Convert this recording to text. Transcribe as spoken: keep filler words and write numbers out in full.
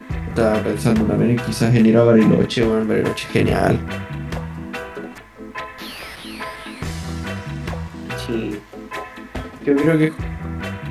Estaba pensando también en quizás en ir a Bariloche, bueno, Bariloche genial. Sí. Yo creo que